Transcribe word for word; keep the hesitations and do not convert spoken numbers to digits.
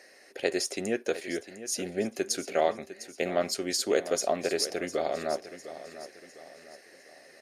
prädestiniert dafür, sie im Winter zu tragen, wenn man sowieso etwas anderes darüber anhat.